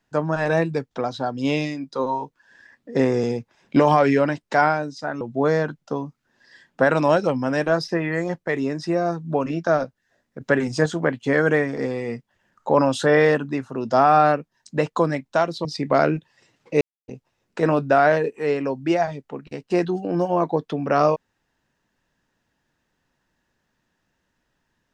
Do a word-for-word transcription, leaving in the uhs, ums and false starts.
todas maneras el desplazamiento, eh, los aviones cansan, los puertos, pero no, de todas maneras se viven experiencias bonitas, experiencias súper chéveres, eh, conocer, disfrutar, desconectar, son principal eh, que nos da eh, los viajes, porque es que tú uno acostumbrado